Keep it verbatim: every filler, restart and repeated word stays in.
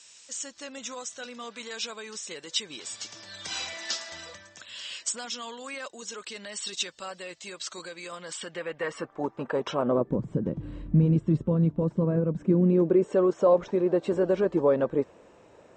te među ostalima obilježavaju sljedeće vijesti. Snažna oluja uzrok je nesreće pada etiopskog aviona sa devedeset putnika i članova posade. Ministri spoljnih poslova Europske unije u Briselu saopštili da će zadržati vojno prisustvo